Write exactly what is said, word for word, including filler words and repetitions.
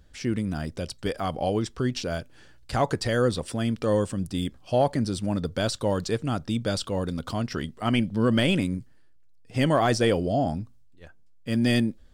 shooting night. That's I've always preached that. Calcaterra is a flamethrower from deep. Hawkins is one of the best guards, if not the best guard in the country. I mean, remaining him or Isaiah Wong. Yeah. And then